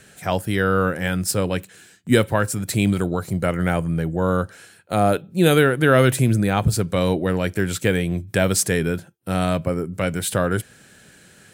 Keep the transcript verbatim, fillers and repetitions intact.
healthier. And so like you have parts of the team that are working better now than they were. Uh, you know, there, there are other teams in the opposite boat where like they're just getting devastated uh, by the, by their starters.